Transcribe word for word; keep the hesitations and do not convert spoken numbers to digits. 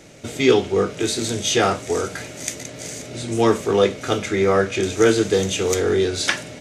Field work. This isn't shop work. This is more for like country arches, residential areas.